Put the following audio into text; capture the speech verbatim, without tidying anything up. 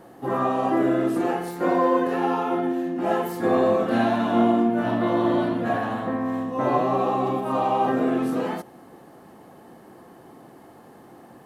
Brothers, let's go down, let's go down, come on down. Oh, fathers, let's